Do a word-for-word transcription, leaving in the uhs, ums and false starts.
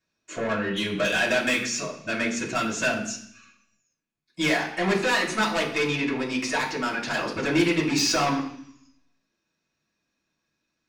four hundred U, but I, that makes that makes a ton of sense. Yeah, and with that, it's not like they needed to win the exact amount of titles, but there needed to be some